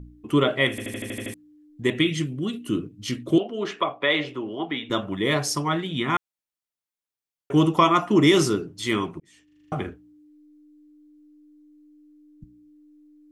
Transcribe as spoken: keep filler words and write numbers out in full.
cultura é depende muito de como os papéis do homem e da mulher são alinhados de acordo com a natureza de ambos, sabe?